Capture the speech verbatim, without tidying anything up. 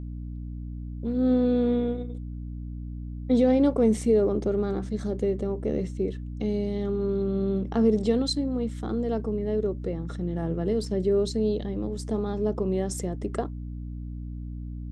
Mm, yo ahí no coincido con tu hermana, fíjate, tengo que decir. Em, a ver, yo no soy muy fan de la comida europea en general, ¿vale? O sea, yo soy, a mí me gusta más la comida asiática.